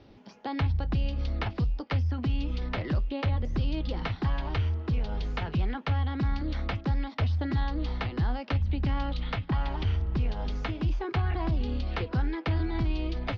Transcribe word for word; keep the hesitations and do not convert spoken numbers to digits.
Esta no es para ti, la foto que subí te lo quería decir ya. Adiós, está bien o para mal, esta no es personal, no hay nada que explicar. Adiós, si dicen por ahí que con aquel me vi.